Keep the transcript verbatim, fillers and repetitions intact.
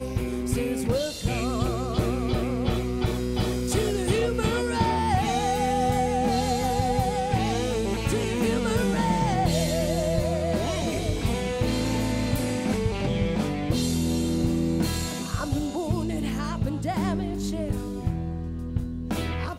Since welcome to the human race, to the human race. I've been wounded, I've been damaged, yeah. I've